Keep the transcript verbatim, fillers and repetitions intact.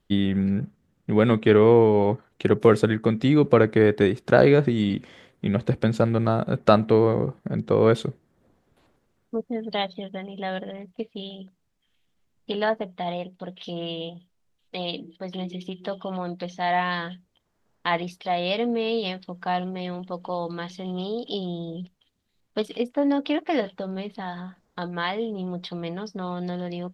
Y, mm, y bueno, quiero, quiero poder salir contigo para que te distraigas y, y no estés pensando nada, tanto en todo eso. Muchas gracias, Dani. La verdad es que sí, sí lo aceptaré porque eh, pues necesito como empezar a, a distraerme y a enfocarme un poco más en mí y pues esto no quiero que lo tomes a, a mal, ni mucho menos, no, no lo digo